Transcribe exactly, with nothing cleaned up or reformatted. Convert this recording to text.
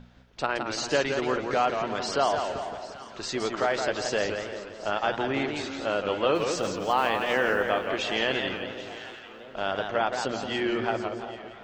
time to study the Word of God for myself, to see what Christ had to say. Uh, I believed uh, the loathsome lie and error about Christianity uh, that perhaps some of you have